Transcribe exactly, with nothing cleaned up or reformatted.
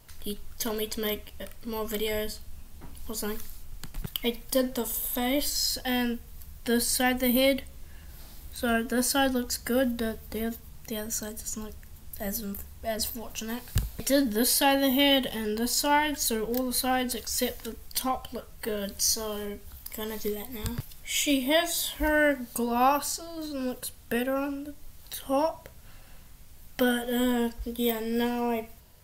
he told me to make more videos or something. I did the face and this side of the head. So this side looks good, but the other, the other side doesn't look as as fortunate. I did this side of the head and this side, so all the sides except the top look good. So gonna do that now. She has her glasses and looks better on the top, but uh, yeah, now I